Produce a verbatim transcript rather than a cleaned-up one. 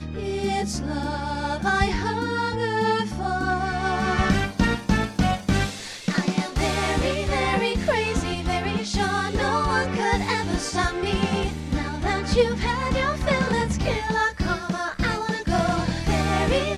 It's love I hunger for. I am very, very crazy, very sure no one could ever stop me. Now that you've had your fill, let's kill our karma. I wanna go very